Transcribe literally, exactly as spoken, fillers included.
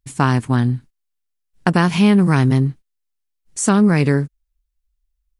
five one. About Hannah Ryman. Songwriter.